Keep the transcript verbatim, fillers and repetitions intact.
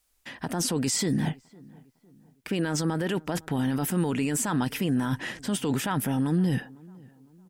att han såg i syner. Kvinnan som hade ropat på henne var förmodligen samma kvinna som stod framför honom nu.